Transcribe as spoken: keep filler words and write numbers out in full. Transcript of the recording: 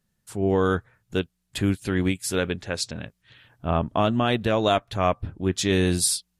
for the two, three weeks that I've been testing it. Um, on my Dell laptop, which is